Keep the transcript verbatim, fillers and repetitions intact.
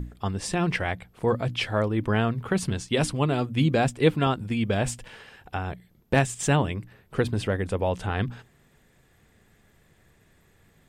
on the soundtrack for A Charlie Brown Christmas. Yes, one of the best, if not the best, uh, best-selling Christmas records of all time.